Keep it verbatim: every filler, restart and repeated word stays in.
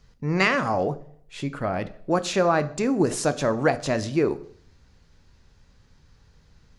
"Now," she cried, "what shall I do with such a wretch as you?"